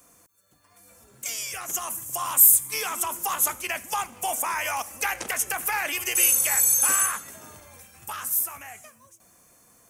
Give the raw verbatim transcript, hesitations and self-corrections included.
Ki az a fasz? Ki az a fasz, akinek van pofája? Ketteste felhívni minket? Há? Bassza meg!